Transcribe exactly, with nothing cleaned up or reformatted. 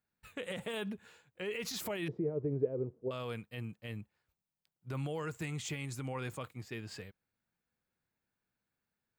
And it's just funny to see how things ebb and flow, and, and, and the more things change, the more they fucking stay the same.